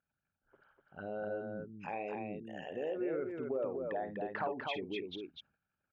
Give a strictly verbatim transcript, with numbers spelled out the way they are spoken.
um, and an area of the world and the culture which